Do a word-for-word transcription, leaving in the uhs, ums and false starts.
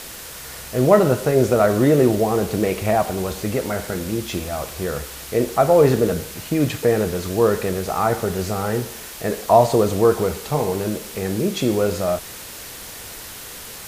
And one of the things that I really wanted to make happen was to get my friend Michi out here. And I've always been a huge fan of his work and his eye for design, and also his work with tone. And, and Michi was uh,